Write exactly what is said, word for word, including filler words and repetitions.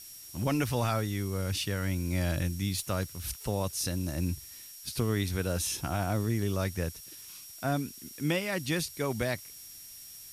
Wonderful how you are sharing uh, these type of thoughts and, and stories with us. I, I really like that. Um, may I just go back